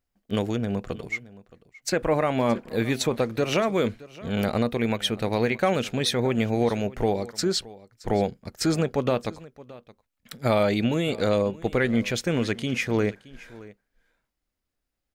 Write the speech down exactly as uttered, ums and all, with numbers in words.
Новини ми продовжуємо. Це програма «Відсоток держави». Анатолій Максют та Валерій Калниш. Ми сьогодні говоримо про акциз, про акцизний податок. І ми попередню частину закінчили